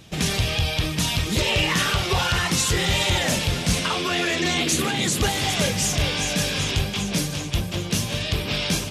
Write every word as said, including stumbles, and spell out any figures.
Yeah, I'm watching. I'm wearing X-ray specs.